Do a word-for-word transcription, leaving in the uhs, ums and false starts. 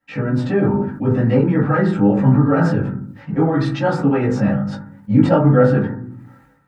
Insurance too, with the Name Your Price tool from Progressive. It works just the way it sounds. You tell Progressive,